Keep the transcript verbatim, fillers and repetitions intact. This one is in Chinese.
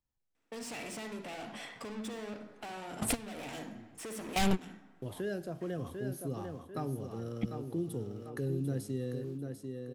分享一下你的工作呃氛围啊是怎么样的吗？我虽然在互联网公司啊，但我的工种跟那些那些